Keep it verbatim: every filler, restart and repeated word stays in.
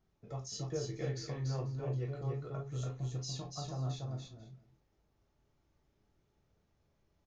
Il a participé avec Alexander Beljakov à plusieurs compétitions internationales.